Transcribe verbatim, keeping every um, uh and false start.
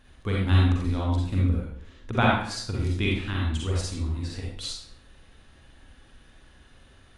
bringing Man put his arms akimbo, the backs of his big hands resting on his hips.